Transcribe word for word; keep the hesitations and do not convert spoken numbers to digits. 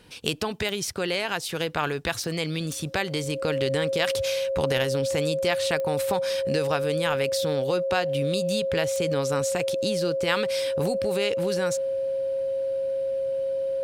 et temps périscolaire assuré par le personnel municipal des écoles de Dunkerque. Pour des raisons sanitaires, chaque enfant devra venir avec son repas du midi placé dans un sac isotherme. Vous pouvez vous inscrire.